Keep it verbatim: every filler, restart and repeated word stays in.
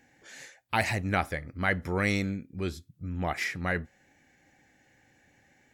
I had nothing. My brain was mush. My